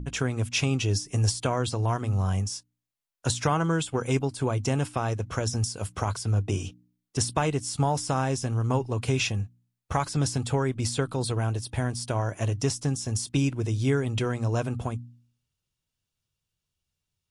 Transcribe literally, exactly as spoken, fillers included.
monitoring of changes in the star's alarming lines, astronomers were able to identify the presence of Proxima b. Despite its small size and remote location, Proxima Centauri b circles around its parent star at a distance and speed with a year enduring eleven point